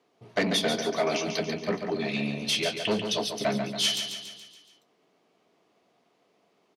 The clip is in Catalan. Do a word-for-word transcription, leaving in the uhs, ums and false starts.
pensa trucar a l'Ajuntament per poder iniciar tots els tràmits.